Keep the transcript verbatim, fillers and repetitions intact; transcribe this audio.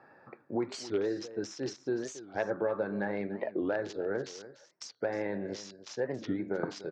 which says the sisters had a brother named Lazarus, spans seventy verses.